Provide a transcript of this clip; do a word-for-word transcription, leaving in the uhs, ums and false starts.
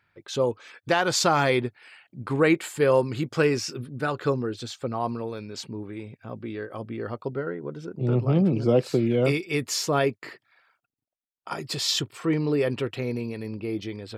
So that aside, great film. He plays Val Kilmer is just phenomenal in this movie. I'll be your I'll be your Huckleberry. What is it? Mm-hmm, exactly. Yeah. It, it's like I just supremely entertaining and engaging as a